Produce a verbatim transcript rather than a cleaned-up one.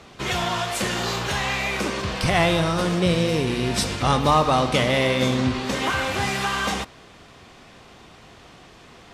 K-On! needs a mobile game.